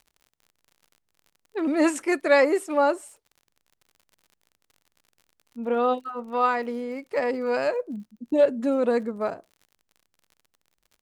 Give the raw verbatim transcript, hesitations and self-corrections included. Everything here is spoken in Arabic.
مسكت رئيس مصر. برافو عليك، أيوه، د دورك بقى.